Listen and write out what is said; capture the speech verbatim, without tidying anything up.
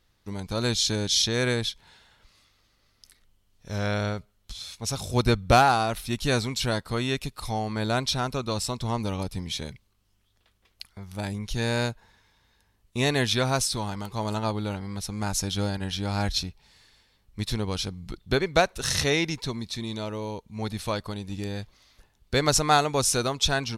اینسترومنتالش، شعرش. مثلا خود برف یکی از اون ترک هاییه که کاملا چند تا داستان تو هم داره قاطی میشه و اینکه این انرژی ها هست تو هم. من کاملا قبول دارم این مثلا مسیج ها، انرژی ها، هرچی میتونه باشه. ببین بعد خیلی تو میتونی اینا رو مودیفای کنی دیگه. ببین مثلا من الان با صدام چند جور